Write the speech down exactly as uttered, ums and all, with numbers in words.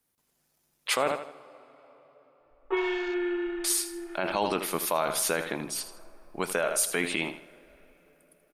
Try to and hold it for five seconds without speaking.